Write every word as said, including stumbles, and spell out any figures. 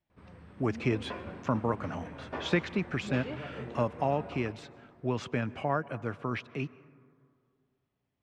with kids from broken homes. sixty percent of all kids will spend part of their first eight